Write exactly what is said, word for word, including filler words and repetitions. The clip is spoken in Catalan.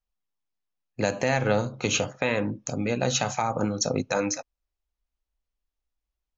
La terra que xafem també la xafaven els habitants abans.